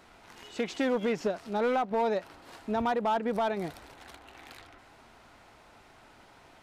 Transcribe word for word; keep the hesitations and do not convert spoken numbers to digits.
Sixty rupees நல்லா போகுது. இந்த மாதிரி பார்பி பாருங்கள்.